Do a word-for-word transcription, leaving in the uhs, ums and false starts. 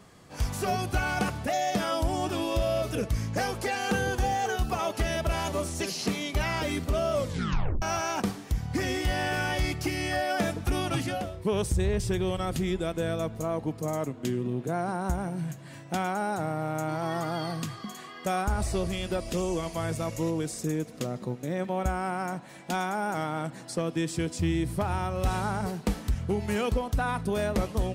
Soltar a teia um do outro. Eu quero ver o pau quebrar, você xingar e bloquear. E é aí que eu entro no jogo. Você chegou na vida dela pra ocupar o meu lugar. Ah, tá sorrindo à toa, mas na boa é cedo pra comemorar. Ah, só deixa eu te falar, o meu contato ela não